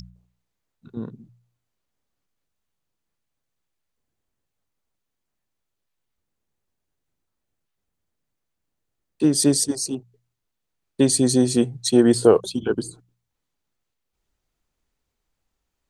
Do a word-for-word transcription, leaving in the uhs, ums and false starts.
Mm. Sí, sí, sí, sí. Sí, sí, sí, sí. Sí he visto, sí lo he visto.